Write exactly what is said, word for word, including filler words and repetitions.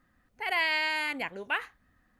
ท่าแดนอยากรู้ปะ